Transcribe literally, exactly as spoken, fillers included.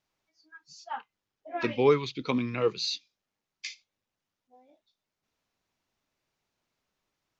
The boy was becoming nervous.